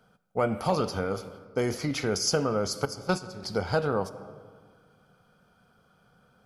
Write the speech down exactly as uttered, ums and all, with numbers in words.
When positive, they feature similar specificity to the heterophore.